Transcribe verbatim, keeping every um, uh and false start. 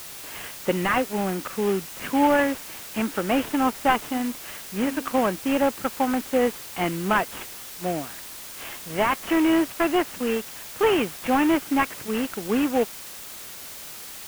The night will include tours, informational sessions, musical and theater performances, and much more. That's your news for this week. Please join us next week. We will